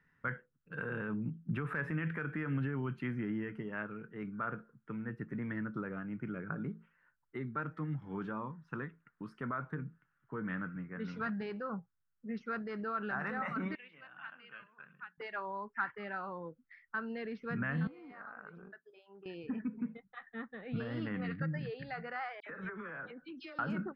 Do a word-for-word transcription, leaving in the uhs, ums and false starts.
But जो fascinate करती है मुझे वो चीज यही है कि यार एक बार तुमने जितनी मेहनत लगानी थी लगा ली, एक बार तुम हो जाओ सेलेक्ट, उसके बाद फिर कोई मेहनत नहीं करनी है। रिश्वत दे दो, रिश्वत दे दो और लग अरे जाओ, और नहीं फिर रिश्वत खाते यार रहो, ऐसा नहीं। खाते रहो, खाते रहो। हमने रिश्वत दी नहीं है, हम यार। रिश्वत लेंगे। नहीं यही नहीं मेरे को तो नहीं। यही लग रहा है, चलो यार। इसी के लिए अच्छा, तो